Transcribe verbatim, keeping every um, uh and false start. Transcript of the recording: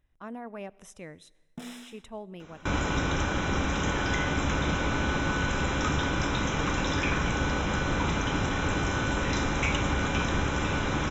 On our way up the stairs, she told me what happened.